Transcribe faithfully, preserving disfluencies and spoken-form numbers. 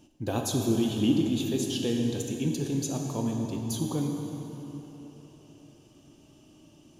Dazu würde ich lediglich feststellen, dass die Interimsabkommen den Zugang